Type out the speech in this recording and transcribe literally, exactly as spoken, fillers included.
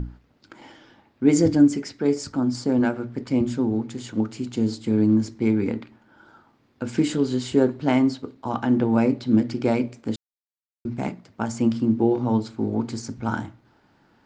Residents expressed concern over potential water shortages during this period. Officials assured plans are underway to mitigate the impact by sinking boreholes for water supply.